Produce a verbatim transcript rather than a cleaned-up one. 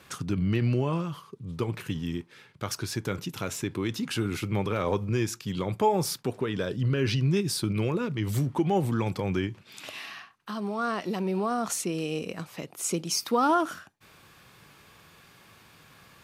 de mémoire d'Encrier, parce que c'est un titre assez poétique. Je, je demanderai à Rodney ce qu'il en pense, pourquoi il a imaginé ce nom-là, mais vous, comment vous l'entendez ? Ah, moi, la mémoire, c'est en fait, c'est l'histoire.